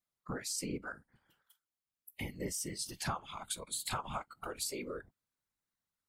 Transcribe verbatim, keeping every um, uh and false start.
or a saber. And this is the tomahawk. So it's a tomahawk or a saber.